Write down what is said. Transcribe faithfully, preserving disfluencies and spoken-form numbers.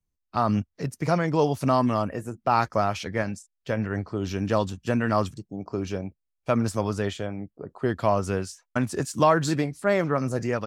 um, it's becoming a global phenomenon, is this backlash against gender inclusion, gender and L G B T Q inclusion, feminist mobilization, like queer causes. And it's, it's largely being framed around this idea of